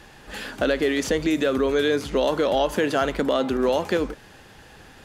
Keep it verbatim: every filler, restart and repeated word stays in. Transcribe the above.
हालांकि रिसेंटली जब Roman Reigns raw के ऑफ एयर जाने के बाद रॉ के